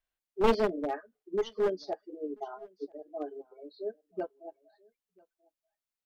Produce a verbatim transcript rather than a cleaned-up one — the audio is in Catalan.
Més enllà, just començar a fer minvar el poder de la noblesa i el clergat.